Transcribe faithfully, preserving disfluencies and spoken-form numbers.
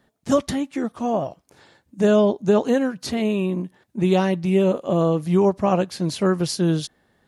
they'll take your call. They'll they'll entertain the idea of your products and services